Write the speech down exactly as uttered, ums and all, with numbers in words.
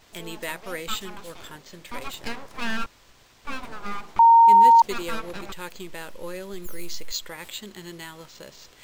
and evaporation or concentration. In this video, we'll be talking about oil and grease extraction and analysis,